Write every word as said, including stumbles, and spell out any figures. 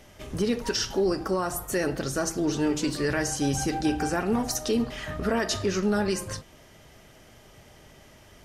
Директор школы «Класс-центр», заслуженный учитель России Сергей Казарновский, врач и журналист